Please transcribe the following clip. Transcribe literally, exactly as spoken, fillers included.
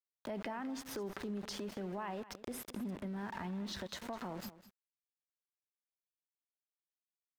Der gar nicht so primitive White ist ihnen immer einen Schritt voraus.